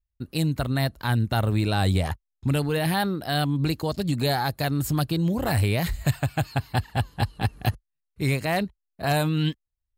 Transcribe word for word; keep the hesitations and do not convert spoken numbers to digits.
internet antar wilayah. Mudah-mudahan um, beli kuota juga akan semakin murah ya. Iya kan? Um,